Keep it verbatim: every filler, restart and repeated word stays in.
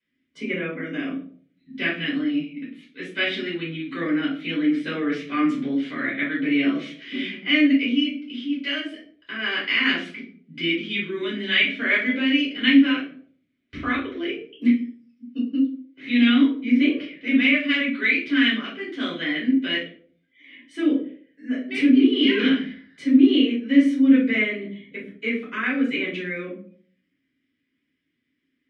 to get over, though. Definitely. It's especially when you've grown up feeling so responsible for everybody else. Mm-hmm. And he he does uh, ask, did he ruin the night for everybody? And I thought, probably. You know? You think? They may have had a great time up until then, but... So, maybe, to me, yeah. to me, this would have been, if if I was Andrew,